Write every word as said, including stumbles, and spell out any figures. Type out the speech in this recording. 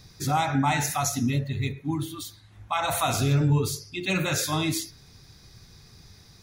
usar mais facilmente recursos para fazermos intervenções